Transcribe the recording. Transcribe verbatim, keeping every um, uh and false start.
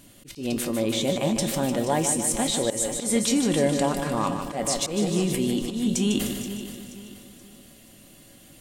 Information and to find a licensed specialist, visit Juvederm dot com. That's J U V E D